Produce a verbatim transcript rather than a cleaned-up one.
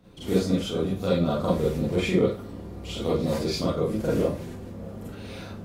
Świetnie przychodzi tutaj na kompletny posiłek. Przychodzi na coś smakowitego.